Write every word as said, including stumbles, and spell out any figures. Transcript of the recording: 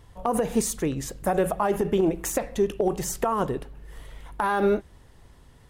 other histories that have either been accepted or discarded. Um,